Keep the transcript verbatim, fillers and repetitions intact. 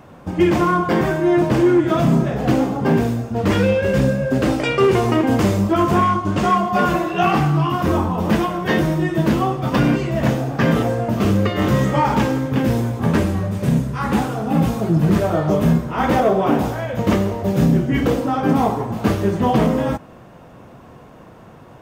Keep on listening to yourself. Don't talk to nobody, Lord, Lord, Lord. Don't listen to nobody else. Why? I got a husband. You got a husband. I got a wife. If people stop talking, it's going to